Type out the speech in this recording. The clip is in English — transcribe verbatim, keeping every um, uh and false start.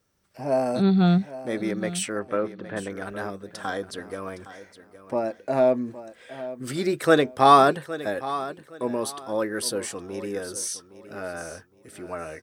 Uh, Mhm. maybe a mixture of both, depending on how the tides are going. But um, V D Clinic Pod at almost all your social medias. Uh, if you want to